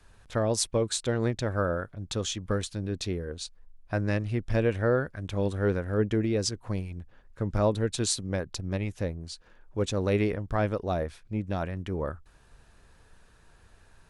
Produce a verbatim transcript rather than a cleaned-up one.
Charles spoke sternly to her until she burst into tears, and then he petted her and told her that her duty as a queen compelled her to submit to many things which a lady in private life need not endure.